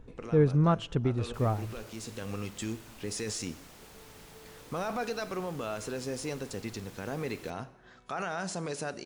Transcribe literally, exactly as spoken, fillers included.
There is much to be described. Sedang menuju resesi. Mengapa kita perlu membahas resesi yang terjadi di negara Amerika? Karena sampai saat